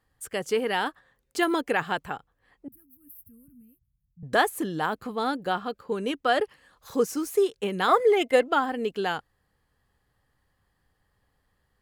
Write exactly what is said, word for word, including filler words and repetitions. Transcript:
اس کا چہرہ چمک رہا تھا جب وہ اسٹور میں دس لاکھواں گاہک ہونے پر خصوصی انعام لے کر باہر نکلا۔